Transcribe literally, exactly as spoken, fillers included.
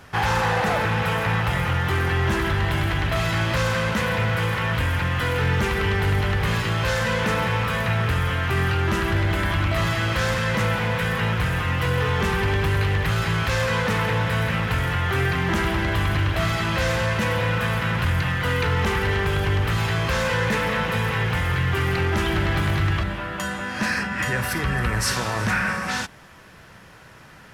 Jag finner inga svar.